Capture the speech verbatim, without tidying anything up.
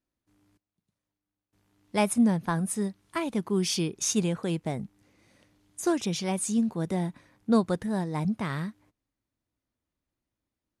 来自暖房子爱的故事系列绘本，作者是来自英国的诺伯特·兰达，